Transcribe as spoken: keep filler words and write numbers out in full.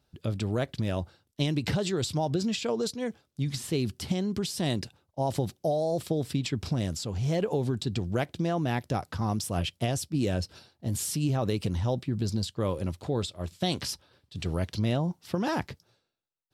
of direct mail. And because you're a small business show listener, you can save ten percent off of all full feature plans. So head over to directmailmac.com slash SBS and see how they can help your business grow. And of course, our thanks to Direct Mail for Mac.